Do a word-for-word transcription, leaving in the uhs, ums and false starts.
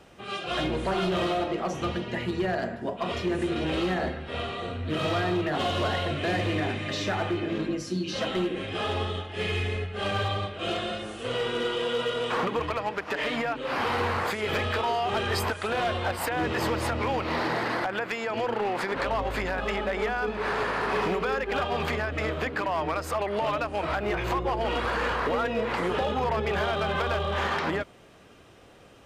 أن أطير بأصدق التحيات وأطيب الأمنيات لإخواننا وأحبائنا الشعب الإنجليزي الشقيق. نبرق لهم بالتحية في ذكرى الاستقلال السادس والسبعون الذي يمر في ذكراه في هذه الأيام. نبارك لهم في هذه الذكرى ونسأل الله لهم أن يحفظهم وأن يطور من هذا البلد.